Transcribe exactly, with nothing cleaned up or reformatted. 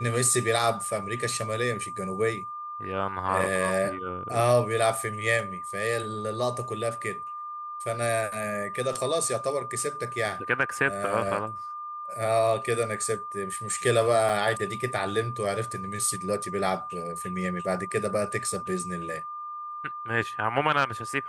ان ميسي بيلعب في امريكا الشماليه مش الجنوبيه. يا نهار اه, ابيض. آه بيلعب في ميامي، فهي اللقطه كلها في كده. فانا آه كده خلاص يعتبر كسبتك ده يعني. كده كسبت، اه اه, خلاص. آه كده انا كسبت، مش مشكله بقى عادي، اديك اتعلمت وعرفت ان ميسي دلوقتي بيلعب في ميامي، بعد كده بقى تكسب باذن الله. ماشي، عموما انا مش هسيب